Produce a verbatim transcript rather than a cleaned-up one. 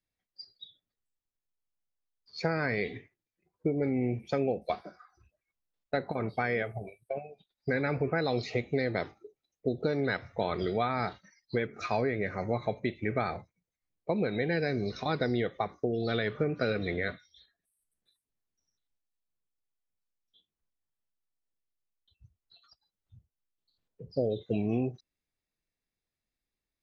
ใช่คือมันสงบอะแต่ก่อนไปอะผมต้องแนะนำคุณฝ้ายลองเช็คในแบบ Google Map ก่อนหรือว่าเว็บเขาอย่างเงี้ยครับว่าเขาปิดหรือเปล่าเพราะเหมือนไม่แน่ใจเหมือนเขาอาจจะมีแบบปรับปรุงอะไรเพิ่มเติมอย่างเงี้ยโอ้โหผม